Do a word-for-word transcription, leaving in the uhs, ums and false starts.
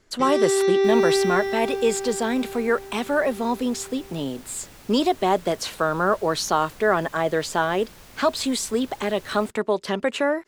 That's why the Sleep Number Smart Bed is designed for your ever-evolving sleep needs. Need a bed that's firmer or softer on either side? Helps you sleep at a comfortable temperature?